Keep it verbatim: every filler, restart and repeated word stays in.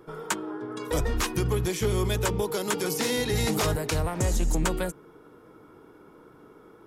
Depois deixou eu meter a boca no teu silicone. Foda que ela mexe com meu pensamento.